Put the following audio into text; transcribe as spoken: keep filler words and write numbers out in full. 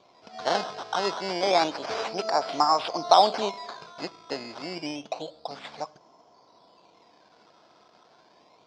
Das alles näher an die Snickers, Mars und Bounty mit den Kokosflocken.